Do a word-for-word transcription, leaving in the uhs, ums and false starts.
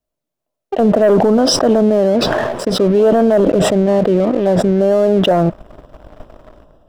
Entre algunos teloneros se subieron al escenario las Neon Young.